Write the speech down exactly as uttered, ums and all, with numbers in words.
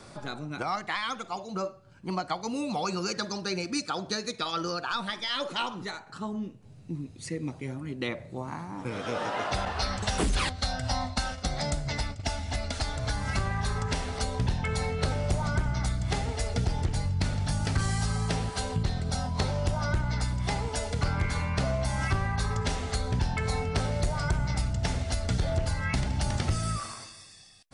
Dạ vâng ạ. Rồi trả áo cho cậu cũng được. Nhưng mà cậu có muốn mọi người ở trong công ty này biết cậu chơi cái trò lừa đảo hai cái áo không? Dạ không. Xem mặc cái áo này đẹp quá.